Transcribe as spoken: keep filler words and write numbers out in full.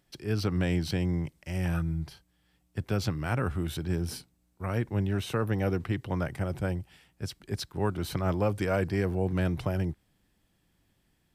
is amazing, and it doesn't matter whose it is, right? When you're serving other people and that kind of thing, it's it's gorgeous. And I love the idea of Old Man Planning.